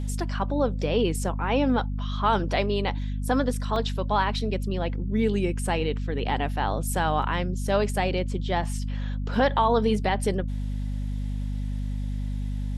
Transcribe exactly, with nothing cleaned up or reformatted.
a couple of days. So I am pumped. I mean, some of this college football action gets me like really excited for the N F L. So I'm so excited to just put all of these bets into